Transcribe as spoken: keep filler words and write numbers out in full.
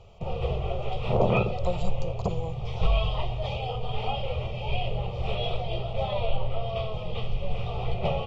Ой, я пукнула.